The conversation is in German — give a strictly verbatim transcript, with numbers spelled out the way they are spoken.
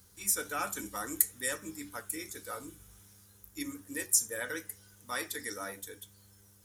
Dieser Datenbank werden die Pakete dann im Netzwerk weitergeleitet.